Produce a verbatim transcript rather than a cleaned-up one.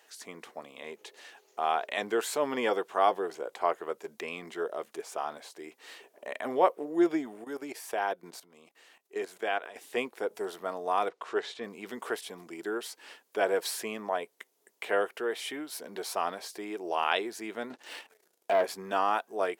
sixteen twenty-eight. Uh, and there's so many other proverbs that talk about the danger of dishonesty. And what really, really saddens me is that I think that there's been a lot of Christian, even Christian leaders that have seen like character issues and dishonesty, lies even, as not like